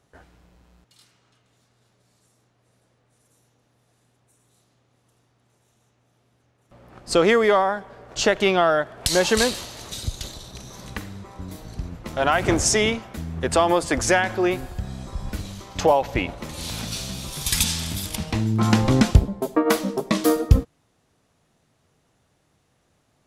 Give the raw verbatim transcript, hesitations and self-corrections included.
So here we are checking our measurement, and I can see it's almost exactly twelve feet.